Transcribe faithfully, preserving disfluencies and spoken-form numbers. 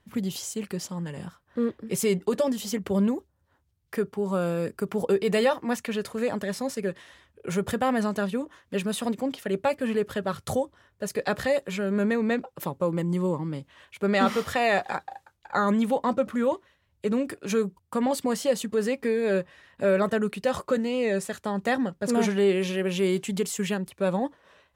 plus difficile que ça en a l'air. Mm. Et c'est autant difficile pour nous que pour, euh, que pour eux. Et d'ailleurs, moi, ce que j'ai trouvé intéressant, c'est que je prépare mes interviews, mais je me suis rendu compte qu'il fallait pas que je les prépare trop, parce qu'après, je me mets au même... Enfin, pas au même niveau, hein, mais je me mets à peu près à, à un niveau un peu plus haut. Et donc, je commence moi aussi à supposer que euh, euh, l'interlocuteur connaît euh, certains termes, parce ouais. que je l'ai, j'ai, j'ai étudié le sujet un petit peu avant.